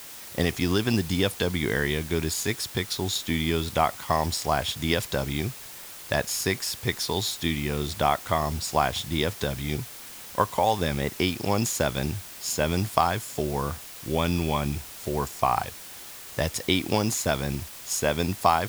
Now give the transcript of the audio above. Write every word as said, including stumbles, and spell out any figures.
And if you live in the D F W area, go to six pixel studios dot com slash D F W. That's six pixel studios dot com slash D F W. Or call them at eight one seven, seven five four, one one four five. That's eight one seven, seven five